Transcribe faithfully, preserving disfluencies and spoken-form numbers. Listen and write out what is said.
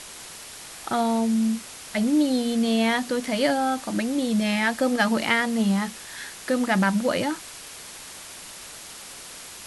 Ờm, Bánh mì nè, tôi thấy ờ, có bánh mì nè, cơm gà Hội An nè, cơm gà bà Bụi á.